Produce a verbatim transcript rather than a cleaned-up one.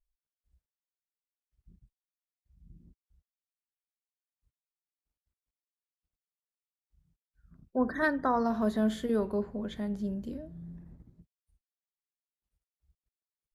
我看到了，好像是有个火山景点。